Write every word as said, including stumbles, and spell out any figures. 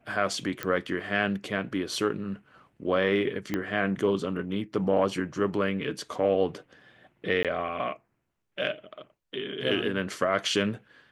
has to be correct. Your hand can't be a certain way. If your hand goes underneath the ball as you're dribbling, it's called a uh, a, yeah. an infraction.